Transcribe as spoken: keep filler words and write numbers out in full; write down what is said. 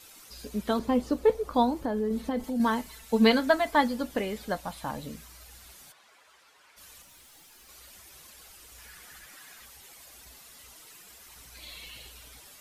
Então sai super em conta, às vezes sai por, mais, por menos da metade do preço da passagem.